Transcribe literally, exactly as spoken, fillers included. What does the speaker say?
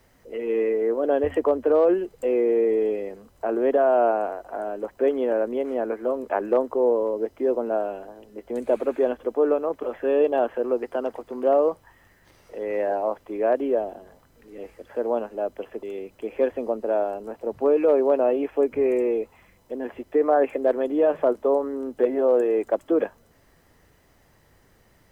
Eh, bueno, en ese control, eh, al ver a, a los Peñi, a la Mien y a los lon, al lonco vestido con la vestimenta propia de nuestro pueblo, ¿no? Proceden a hacer lo que están acostumbrados, eh, a hostigar y a, y a ejercer, bueno, la persecución que ejercen contra nuestro pueblo. Y bueno, ahí fue que en el sistema de gendarmería saltó un pedido de captura.